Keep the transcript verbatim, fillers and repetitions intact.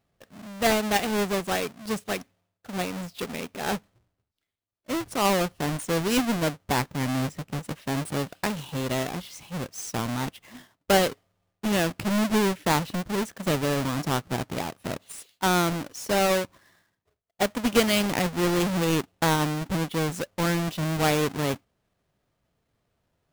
then that Hazel's like, just like claims Jamaica. It's all offensive. Even the background music is offensive. I hate it. I just hate it so much. But, you know, can we do fashion, please? Because I really want to talk about the outfits. Um, so, at the beginning, I really hate um, Paige's orange and white, like,